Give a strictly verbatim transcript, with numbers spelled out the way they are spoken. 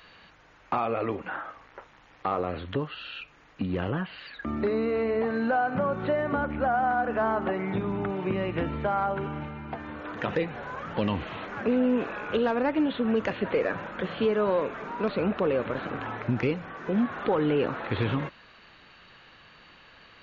A la luna. A las dos y a las... En la noche más larga de lluvia y de sal. ¿Café o no? Mm, la verdad que no soy muy cafetera. Prefiero, no sé, un poleo, por ejemplo. ¿Un qué? Un poleo. ¿Qué es eso?